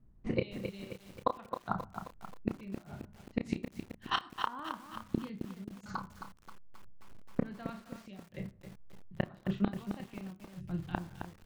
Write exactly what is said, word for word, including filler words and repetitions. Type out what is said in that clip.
Eh, oh, oh, oh, oh, oh. Sí, sí, sí. Ah, y el dibujo. Pero el tabasco siempre. El tabasco es una cosa que no puede faltar.